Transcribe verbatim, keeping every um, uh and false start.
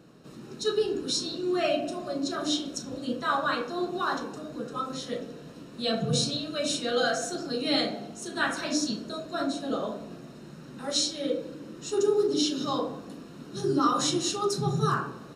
这并不是因为中文教室从里到外都挂着中国装饰，也不是因为学了四合院、四大菜系登鹳雀楼，而是说中文的时候，问老师说错话，